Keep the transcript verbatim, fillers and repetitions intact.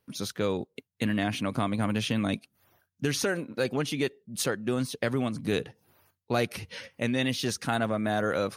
Francisco International Comedy Competition, like there's certain, like once you get start doing, everyone's good. Like, and then it's just kind of a matter of